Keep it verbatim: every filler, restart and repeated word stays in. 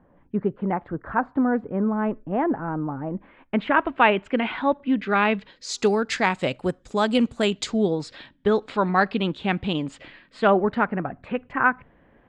You could connect with customers inline and online. And Shopify, it's going to help you drive store traffic with plug-and-play tools built for marketing campaigns. So we're talking about TikTok,